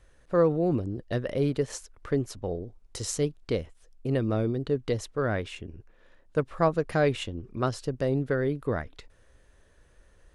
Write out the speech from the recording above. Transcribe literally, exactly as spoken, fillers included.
For a woman of Edith's principle to seek death in a moment of desperation, the provocation must have been very great.